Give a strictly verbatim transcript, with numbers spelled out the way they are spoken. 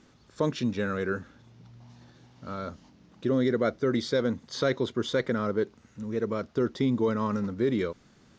function generator. Uh, you can only get about thirty-seven cycles per second out of it, and we had about thirteen going on in the video.